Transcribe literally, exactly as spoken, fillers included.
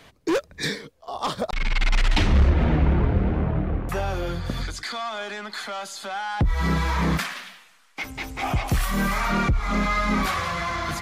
It's caught in the crossfire.